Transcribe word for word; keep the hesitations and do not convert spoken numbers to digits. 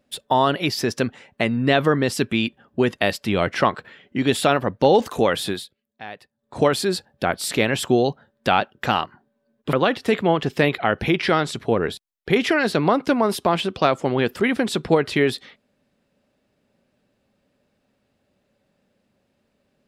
on a system and never miss a beat with S D R Trunk. You can sign up for both courses at courses dot scanner school dot com. But I'd like to take a moment to thank our Patreon supporters. Patreon is a month-to-month sponsorship platform. We have three different support tiers.